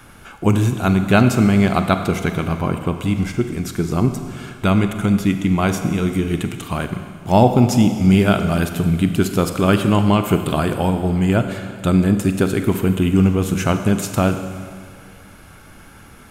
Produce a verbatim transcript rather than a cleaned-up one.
Und es sind eine ganze Menge Adapterstecker dabei, ich glaube sieben Stück insgesamt. Damit können Sie die meisten Ihrer Geräte betreiben. Brauchen Sie mehr Leistung, gibt es das gleiche nochmal für drei Euro mehr, dann nennt sich das Ecofriendly Universal Schaltnetzteil